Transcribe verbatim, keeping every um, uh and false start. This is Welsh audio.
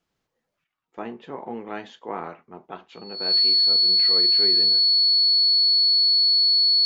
Faint o onglau sgwâr mae baton y ferch isod yn troi trwyddyn nhw?